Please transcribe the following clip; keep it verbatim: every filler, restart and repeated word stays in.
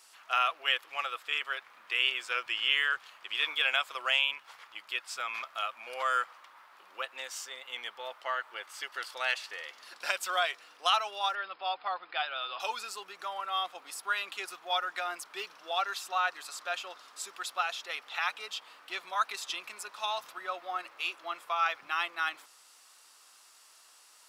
Uh, with one of the favorite days of the year. If you didn't get enough of the rain, you get some uh, more wetness in, in the ballpark with Super Splash Day. That's right. A lot of water in the ballpark. We've got uh, the hoses will be going off. We'll be spraying kids with water guns. Big water slide. There's a special Super Splash Day package. Give Marcus Jenkins a call, three oh one, eight one five, nine nine four.